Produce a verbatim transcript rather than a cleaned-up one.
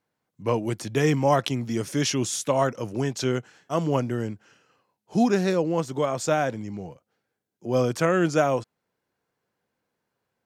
But with today marking the official start of winter, I'm wondering, who the hell wants to go outside anymore? Well, it turns out